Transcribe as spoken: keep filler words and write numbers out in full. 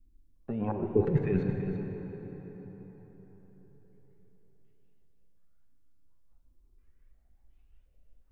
Tenho, com certeza.